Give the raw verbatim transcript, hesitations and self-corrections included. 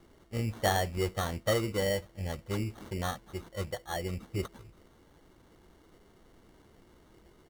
Inside you'll find photographs and a brief synopsis of the item's history.